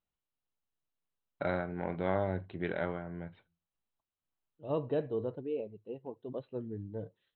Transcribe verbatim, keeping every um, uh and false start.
آه، الموضوع كبير قوي عامة. اه بجد، وده طبيعي يعني. التاريخ مكتوب اصلا من